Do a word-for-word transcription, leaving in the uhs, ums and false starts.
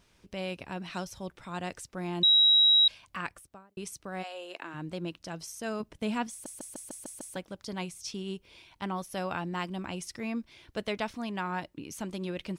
big um, household products brand, Axe body spray. Um, they make Dove soap. They have s- s- s- like Lipton iced tea and also uh, Magnum ice cream, but they're definitely not something you would consider